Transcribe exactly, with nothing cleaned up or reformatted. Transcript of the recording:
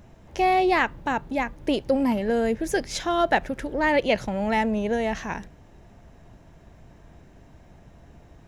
แกอยากปรับอยากติตรงไหนเลยรู้สึกชอบแบบทุกๆรายละเอียดของโรงแรมนี้เลยอะค่ะ